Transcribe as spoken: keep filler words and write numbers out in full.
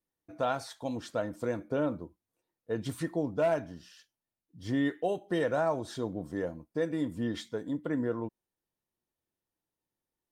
enfrentasse, como está enfrentando, é, dificuldades de operar o seu governo, tendo em vista, em primeiro lugar,